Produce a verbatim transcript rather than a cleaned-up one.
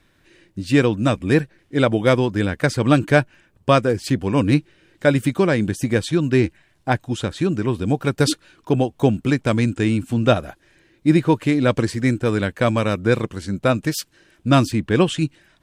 Gerald Nadler, el abogado de la Casa Blanca, Pat Cipollone, calificó la investigación de acusación de los demócratas como completamente infundada y dijo que la presidenta de la Cámara de Representantes, Nancy Pelosi,